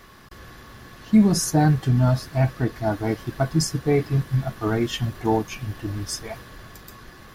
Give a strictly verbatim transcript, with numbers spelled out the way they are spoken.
He was sent to North Africa where he participated in Operation Torch in Tunisia.